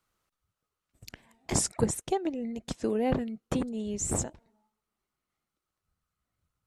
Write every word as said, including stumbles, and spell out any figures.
Aseggas kamel nekk d urar n tinis.